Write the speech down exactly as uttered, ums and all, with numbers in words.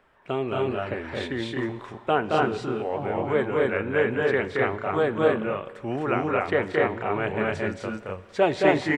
当然很辛苦，但是我们为了人类的健康，为了土壤的健康，我们很值得。像信息